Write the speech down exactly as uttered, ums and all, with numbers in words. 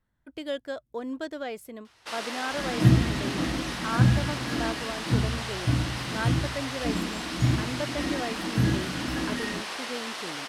കുട്ടികൾക്ക് ഒൻപത് വയസ്സിനും പതിനാറ് വയസ്സിനും ഇടയിൽ ആർത്തവം ഉണ്ടാകുവാൻ തുടങ്ങുകയും നാൽപ്പത്തഞ്ച് വയസ്സിനും അൻപത്തഞ്ച് വയസ്സിനും ഇടയിൽ അത് നിൽക്കുകയും ചെയ്യും.